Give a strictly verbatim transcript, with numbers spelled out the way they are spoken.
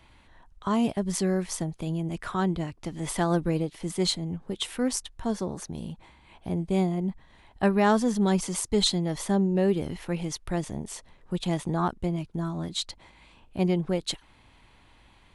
I observe something in the conduct of the celebrated physician which first puzzles me, and then arouses my suspicion of some motive for his presence which has not been acknowledged, and in which